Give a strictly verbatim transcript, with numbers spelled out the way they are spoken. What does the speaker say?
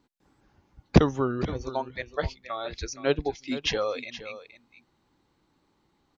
Carew has long been recognized as a notable feature in England.